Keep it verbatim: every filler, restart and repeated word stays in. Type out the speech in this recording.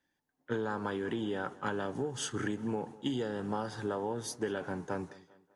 La mayoría alabó su ritmo y además la voz de la cantante.